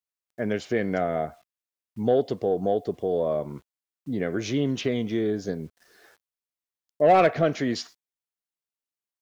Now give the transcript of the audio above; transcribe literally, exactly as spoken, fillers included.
and there's been uh, multiple, multiple, um, you know, regime changes, and a lot of countries